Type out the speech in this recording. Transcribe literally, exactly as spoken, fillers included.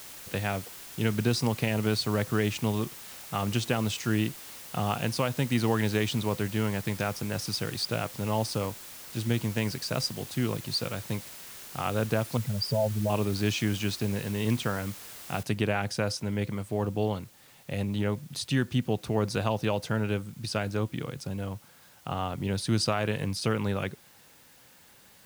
They have, you know, medicinal cannabis or recreational um, just down the street. Uh, and so I think these organizations, what they're doing, I think that's a necessary step. And then also just making things accessible too, like you said. I think uh, that definitely kind of solves a lot of those issues just in the, in the interim uh, to get access and then make them affordable and, and, you know, steer people towards a healthy alternative besides opioids. I know, um, you know, suicide and certainly like